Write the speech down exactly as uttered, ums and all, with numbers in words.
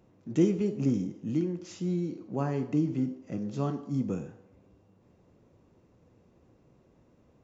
David Lee Lim Chee Wai David and John Eber